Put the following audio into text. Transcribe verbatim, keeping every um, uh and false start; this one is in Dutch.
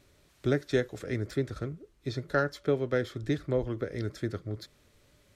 Blackjack of eenentwintigen is een kaartspel waarbij je zo dicht mogelijk bij eenentwintig moet.